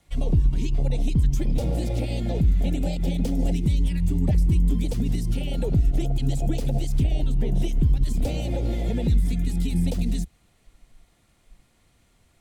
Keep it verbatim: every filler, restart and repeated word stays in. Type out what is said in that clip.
A heat for the hits, a trip with this candle. Anywhere can do anything, attitude I stick to gets me this candle. Lit in this wick of this candle's been lit by this candle. Eminem sick, this kid sick in this